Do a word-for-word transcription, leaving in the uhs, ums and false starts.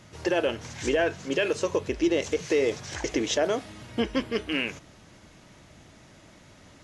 Entraron. Mirá, mirá los ojos que tiene este, este villano.